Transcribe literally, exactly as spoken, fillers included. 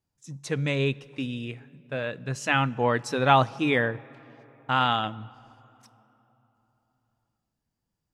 to make the the the soundboard so that I'll hear. Um,